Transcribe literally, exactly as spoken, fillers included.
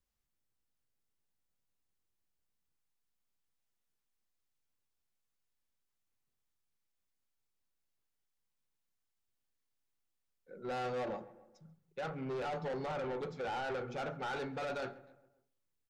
لا غلط. يا ابني أطول نهر موجود في العالم، مش عارف معالم بلدك؟